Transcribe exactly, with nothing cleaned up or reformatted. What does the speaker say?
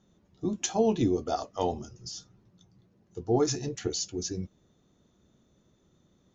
Who told you about omens? The boy's interest was in